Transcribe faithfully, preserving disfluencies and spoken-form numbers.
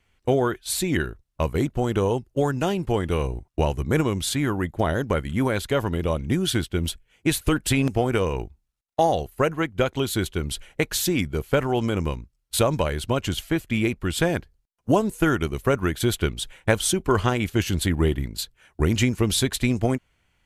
or SEER of eight point oh or nine point oh, while the minimum SEER required by the U S government on new systems is thirteen point oh. All Frederick ductless systems exceed the federal minimum, some by as much as fifty-eight percent. One-third of the Frederick systems have super high efficiency ratings, ranging from sixteen point